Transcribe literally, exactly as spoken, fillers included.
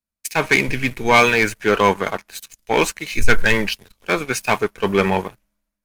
wystawy indywidualne i zbiorowe artystów polskich i zagranicznych oraz wystawy problemowe.